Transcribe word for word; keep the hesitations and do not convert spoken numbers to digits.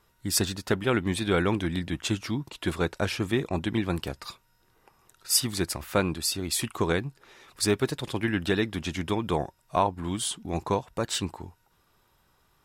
Il s'agit d'établir le musée de la langue de l'île de Jeju qui devrait être achevé en deux mille vingt-quatre. Si vous êtes un fan de séries sud-coréennes, vous avez peut-être entendu le dialecte de Jeju-do dans Our Blues ou encore Pachinko.